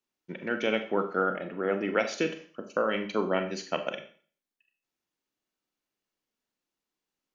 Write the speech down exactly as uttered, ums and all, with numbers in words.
an energetic worker and rarely rested, preferring to run his company.